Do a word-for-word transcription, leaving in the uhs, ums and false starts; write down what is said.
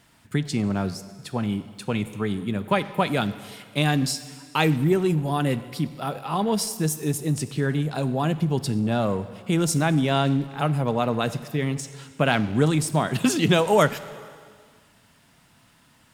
preaching when I was twenty, twenty-three, you know, quite quite young. And I really wanted people, almost this, this insecurity, I wanted people to know, hey, listen, I'm young, I don't have a lot of life experience, but I'm really smart, you know, or